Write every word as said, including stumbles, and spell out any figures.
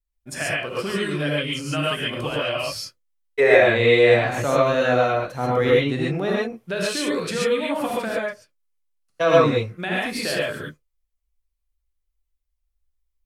tap, but clearly that means nothing in the playoffs. Yeah, yeah, yeah. I saw that uh, Tom Brady didn't win. That's true. Joe, you know a fun fact? Tell me. Matthew Stafford